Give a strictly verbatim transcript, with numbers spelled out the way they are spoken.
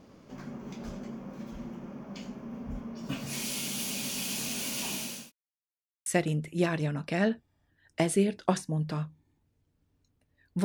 szerint járjanak el, ezért azt mondta,